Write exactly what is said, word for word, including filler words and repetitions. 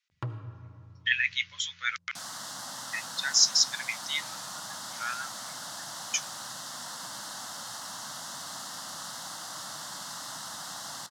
El equipo superó el chasis permitido en la temporada dos mil ocho.